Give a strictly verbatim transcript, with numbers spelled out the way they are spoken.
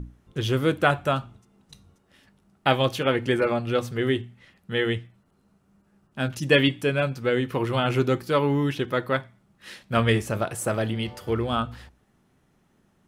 Je veux Tintin. Aventure avec les Avengers, mais oui, mais oui. Un petit David Tennant, bah oui, pour jouer à un jeu Doctor Who, je sais pas quoi. Non mais ça va, ça va limite trop loin.